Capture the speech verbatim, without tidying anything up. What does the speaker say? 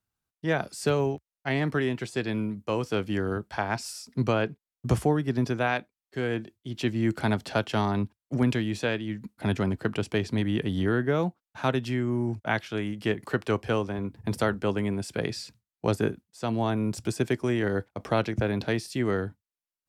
Yeah, so I am pretty interested in both of your pasts, but before we get into that, could each of you kind of touch on Winter? You said you kind of joined the crypto space maybe a year ago. How did you actually get crypto pilled and, and start building in the space? Was it someone specifically or a project that enticed you or?